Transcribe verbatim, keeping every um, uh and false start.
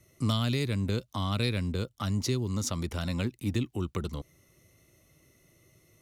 നാല് രണ്ട് ആറ് രണ്ട് അഞ്ച് ഒന്ന് സംവിധാനങ്ങൾ ഇതിൽ ഉൾപ്പെടുന്നു.